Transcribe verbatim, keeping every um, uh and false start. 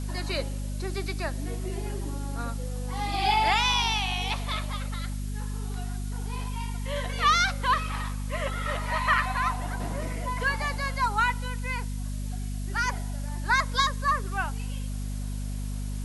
就去，就就就就，嗯，哎，哈哈哈哈哈，就就就就，one two three，last last last last bro。